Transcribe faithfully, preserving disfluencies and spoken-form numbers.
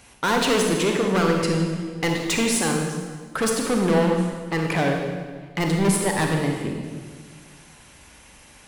I chose the Duke of Wellington and two sons, Christopher North and Co., and Mister Abernethy.